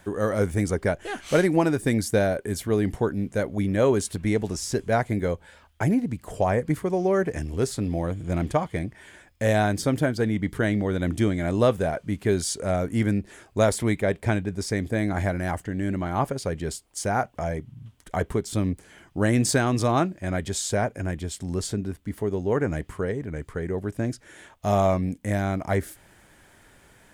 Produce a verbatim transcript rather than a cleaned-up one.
or other things like that. Yeah. But I think one of the things that is really important that we know is to be able to sit back and go, I need to be quiet before the Lord and listen more than I'm talking. And sometimes I need to be praying more than I'm doing. And I love that because uh, even last week, I kind of did the same thing. I had an afternoon in my office. I just sat. I I put some rain sounds on, and I just sat and I just listened before the Lord, and I prayed, and I prayed over things. Um, and I